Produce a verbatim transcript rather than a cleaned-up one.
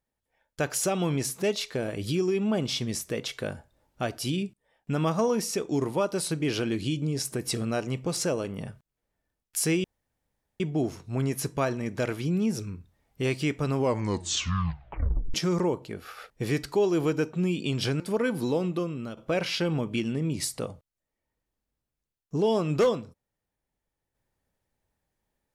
Так само містечка їли й менші містечка, а ті намагалися урвати собі жалюгідні стаціонарні поселення. Це і був муніципальний дарвінізм, який панував над світом років, відколи видатний інженер творив Лондон на перше мобільне місто. Лондон!